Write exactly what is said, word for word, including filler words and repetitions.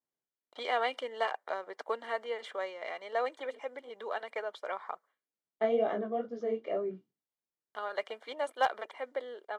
في اماكن لا بتكون هادية شوية، يعني لو انتي بتحبي الهدوء انا كده بصراحة. ايوه انا برضو زيك قوي. اه لكن في ناس لا بتحب الاماكن